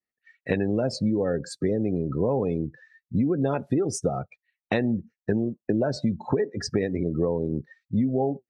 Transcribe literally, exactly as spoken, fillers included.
And unless you are expanding and growing, you would not feel stuck. And, and unless you quit expanding and growing, you won't